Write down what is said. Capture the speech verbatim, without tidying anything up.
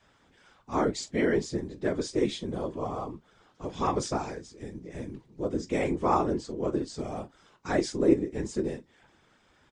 are experiencing the devastation of um, of homicides, and, and whether it's gang violence or whether it's uh, isolated incident.